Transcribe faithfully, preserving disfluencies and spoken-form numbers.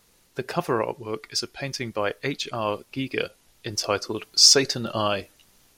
The cover artwork is a painting by H R Giger entitled "Satan I".